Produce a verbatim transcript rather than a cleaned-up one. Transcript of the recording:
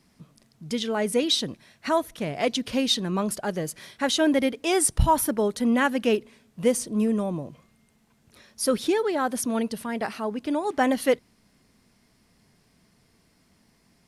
Digitalization, healthcare, education, amongst others, have shown that it is possible to navigate this new normal. So here we are this morning to find out how we can all benefit